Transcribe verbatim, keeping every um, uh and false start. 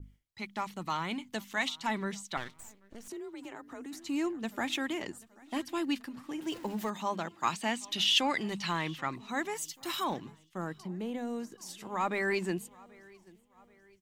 Picked off the vine, the fresh timer starts. The sooner we get our produce to you, the fresher it is. That's why we've completely overhauled our process to shorten the time from harvest to home for our tomatoes, strawberries, and